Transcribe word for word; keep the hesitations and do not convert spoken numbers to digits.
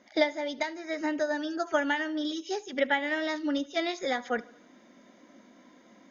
Los habitantes de Santo Domingo formaron milicias y prepararon las municiones de la fortaleza.